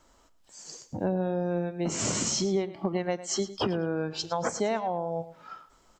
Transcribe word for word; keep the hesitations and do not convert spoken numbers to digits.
Euh, mais s'il y a une problématique euh, financière, on,